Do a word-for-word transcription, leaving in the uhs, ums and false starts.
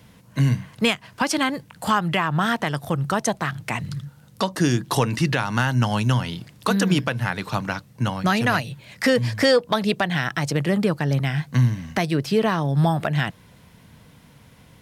เนี่ยเพราะฉะนั้นความดราม่าแต่ละคนก็จะต่างกันก็คือคนที่ดราม่าน้อยหน่อยก็จะมีปัญหาในความรักน้อยน้อยหน่อยคือคือบางทีปัญหาอาจจะเป็นเรื่องเดียวกันเลยนะแต่อยู่ที่เรามองปัญหา